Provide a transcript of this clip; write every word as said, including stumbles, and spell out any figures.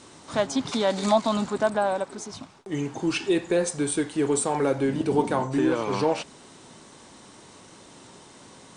phréatique qui alimente en eau potable la, la possession. Une couche épaisse de ce qui ressemble à de l'hydrocarbure. Jean